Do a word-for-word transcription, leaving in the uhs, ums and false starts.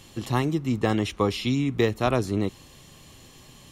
دلتنگ دیدنش باشی بهتر از اینه.